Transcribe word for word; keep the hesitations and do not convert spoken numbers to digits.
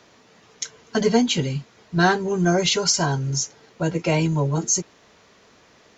And eventually man will nourish your sands where the game will once again